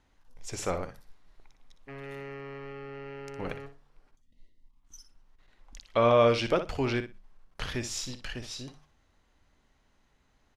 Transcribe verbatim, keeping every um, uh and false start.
C'est ça, ouais. Ouais. Euh, j'ai pas de projet précis, précis.